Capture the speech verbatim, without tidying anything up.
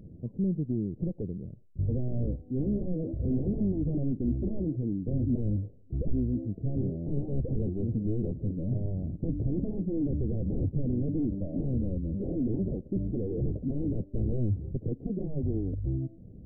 친구들이 그랬거든요. 제가 영어 사람은 좀 싫어하는 편인데, 네. 그리고 좀 좋아하네요. 제가 무슨 이유가 없었나요? 그 방송하시는 거 제가 모니터링 해드니까, 네네네. 너무 없으시더라고요. 너무 없다고. 대체적하고